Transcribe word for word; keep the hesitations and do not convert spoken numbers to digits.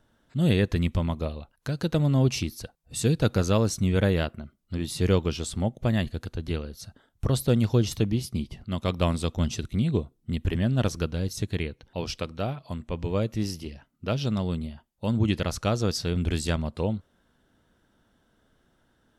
Но и это не помогало. Как этому научиться? Все это оказалось невероятным. Но ведь Серега же смог понять, как это делается. Просто он не хочет объяснить, но когда он закончит книгу, непременно разгадает секрет. А уж тогда он побывает везде, даже на Луне. Он будет рассказывать своим друзьям о том,